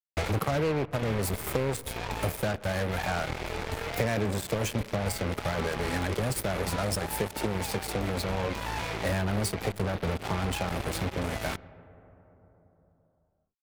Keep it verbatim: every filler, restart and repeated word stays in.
The Crybaby Puppet was the first effect I ever had. I think I had a distortion plus and a Crybaby, and I guess that was, I was like fifteen or sixteen years old, and I must have picked it up at a pawn shop or something like that.